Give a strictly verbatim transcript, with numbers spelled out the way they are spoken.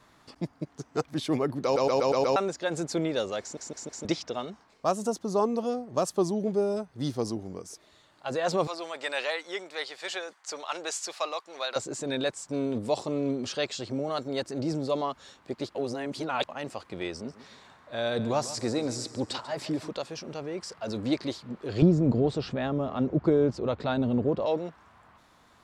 Habe ich schon mal gut auf, auf, auf, auf. Landesgrenze zu Niedersachsen, dicht dran. Was ist das Besondere? Was versuchen wir? Wie versuchen wir es? Also erstmal versuchen wir generell irgendwelche Fische zum Anbiss zu verlocken, weil das ist in den letzten Wochen, Schrägstrich Monaten, jetzt in diesem Sommer wirklich ausnehmend einfach gewesen. Äh, du hast es gesehen, es ist brutal viel Futterfisch unterwegs, also wirklich riesengroße Schwärme an Uckels oder kleineren Rotaugen.